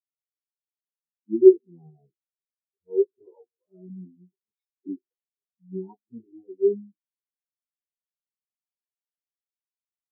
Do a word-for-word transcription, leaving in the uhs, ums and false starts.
jedes Mal tauchte auf einem Stück Nerven herum,